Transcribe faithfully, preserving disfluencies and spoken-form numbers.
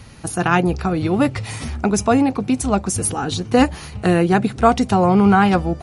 saradnje kao i uvek. A gospodine Kopicalo, ako se slažete, ja bih pročitala onu najavu